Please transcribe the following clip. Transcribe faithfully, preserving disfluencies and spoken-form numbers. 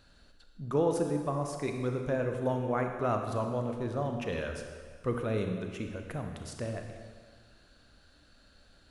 Gauzily basking with a pair of long white gloves on one of his armchairs proclaimed that she had come to stay.